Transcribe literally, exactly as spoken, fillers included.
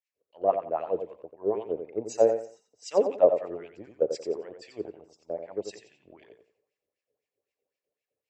a lot of knowledge about the world and insights. So without further ado, let's get right to it and listen to my conversation with